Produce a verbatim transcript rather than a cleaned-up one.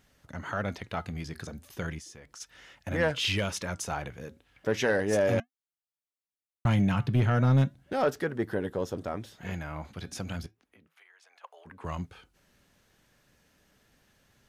I'm hard on TikTok and music because I'm thirty-six and yeah. I'm just outside of it. For sure, yeah. So, yeah. Trying not to be hard on it. No, it's good to be critical sometimes. I know, but it sometimes it, it veers into old grump.